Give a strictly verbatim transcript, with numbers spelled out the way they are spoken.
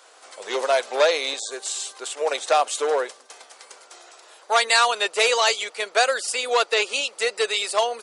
On the Overnight Blaze, it's this morning's top story. Right now in the daylight, you can better see what the heat did to these homes